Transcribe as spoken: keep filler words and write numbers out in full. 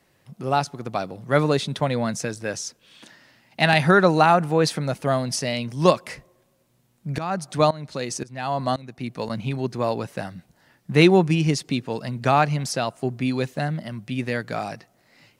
The last book of the Bible, Revelation twenty-one, says this. And I heard a loud voice from the throne saying, look, God's dwelling place is now among the people, and he will dwell with them. They will be his people, and God himself will be with them and be their God.